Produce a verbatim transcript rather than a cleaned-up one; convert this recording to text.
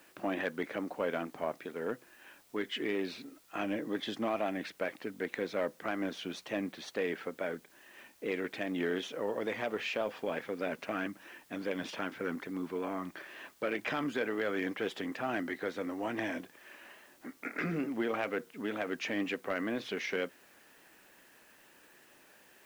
point had become quite unpopular, which is un- which is not unexpected because our prime ministers tend to stay for about eight or ten years, or, or they have a shelf life of that time, and then it's time for them to move along. But it comes at a really interesting time because, on the one hand, we'll have a we'll have a change of prime ministership.